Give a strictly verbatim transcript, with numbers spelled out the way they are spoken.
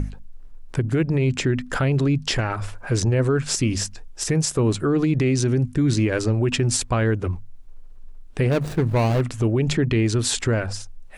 The good-natured, kindly chaff has never ceased since those early days of enthusiasm which inspired them. They have survived the winter days of stress